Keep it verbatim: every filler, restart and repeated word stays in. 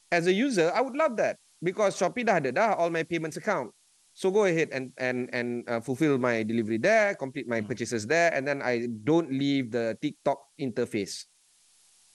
as a user, I would love that because Shopee dah ada dah all my payments account. So go ahead and and and uh, fulfill my delivery there, complete my purchases there, and then I don't leave the TikTok interface.